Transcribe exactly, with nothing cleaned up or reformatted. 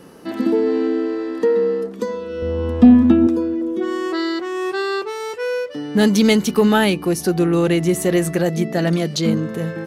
Non dimentico mai questo dolore di essere sgradita alla mia gente.